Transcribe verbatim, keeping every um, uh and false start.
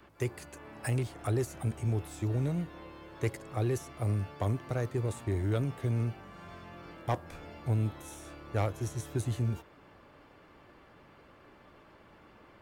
deckt eigentlich alles an Emotionen, deckt alles an Bandbreite, was wir hören können, ab. Und ja, das ist für sich ein